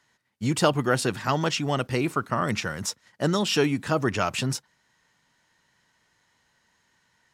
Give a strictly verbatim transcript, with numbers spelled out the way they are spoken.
You tell Progressive how much you want to pay for car insurance, and they'll show you coverage options